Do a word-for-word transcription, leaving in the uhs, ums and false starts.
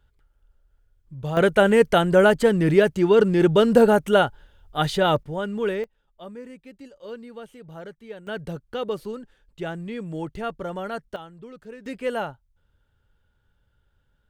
भारताने तांदळाच्या निर्यातीवर निर्बंध घातला अशा अफवांमुळे अमेरिकेतील अनिवासी भारतीयांना धक्का बसून त्यांनी मोठ्या प्रमाणात तांदूळ खरेदी केला.